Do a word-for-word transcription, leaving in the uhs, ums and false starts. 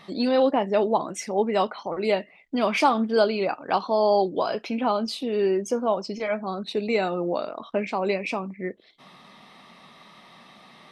因为我感觉网球比较考验那种上肢的力量，然后我平常去，就算我去健身房去练，我很少练上肢。